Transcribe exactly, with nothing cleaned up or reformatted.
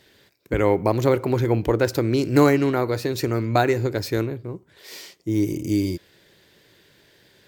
Pero vamos a ver cómo se comporta esto en mí, no en una ocasión, sino en varias ocasiones, ¿no? Y... y...